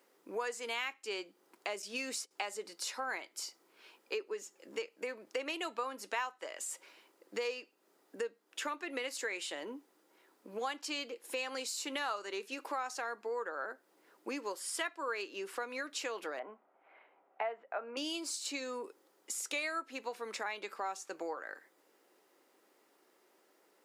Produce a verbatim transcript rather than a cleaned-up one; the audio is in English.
was enacted as use as a deterrent. It was they, they, they made no bones about this. They the Trump administration wanted families to know that if you cross our border, we will separate you from your children as a means to scare people from trying to cross the border.